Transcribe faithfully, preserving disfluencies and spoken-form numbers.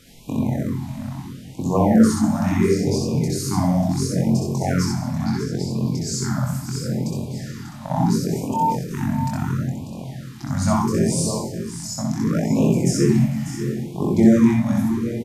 The glorious mind is listening to songs, the same to the classic mind is listening to surf, the same to all this different, and um, the result is something like Naked City. We're doing it when